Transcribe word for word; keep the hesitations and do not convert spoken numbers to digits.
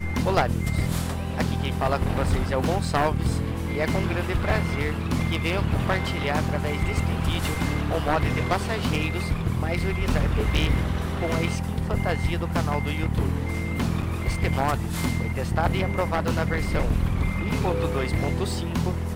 Olá amigos, aqui quem fala com vocês é o Gonçalves e é com grande prazer que venho compartilhar através deste vídeo o mod de Passageiros mais Urizar T V com a skin fantasia do canal do YouTube. Este mod foi testado e aprovado na versão um ponto dois ponto cinco